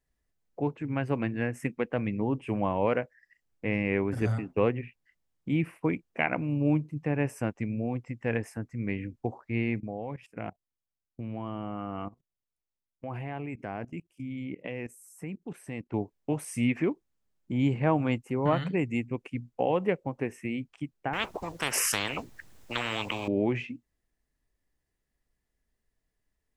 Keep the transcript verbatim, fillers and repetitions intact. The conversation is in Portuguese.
Curtos mais ou menos, né? cinquenta minutos, uma hora, é, os Aham. episódios. E foi, cara, muito interessante, muito interessante mesmo, porque mostra uma, uma realidade que é cem por cento possível e realmente eu Uhum. acredito que pode acontecer e que está acontecendo no mundo hoje.